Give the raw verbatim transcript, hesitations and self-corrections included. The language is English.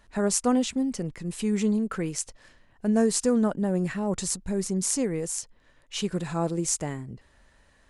Her astonishment and confusion increased, and though still not knowing how to suppose him serious, she could hardly stand.